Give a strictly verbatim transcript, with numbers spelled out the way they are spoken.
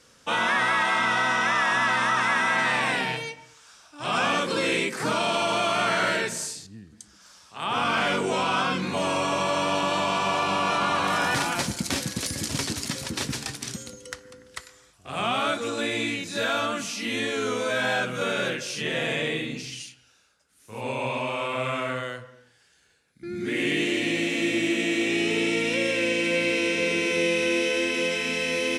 I, ugly cards, I want more. Ugly, don't you ever change for me.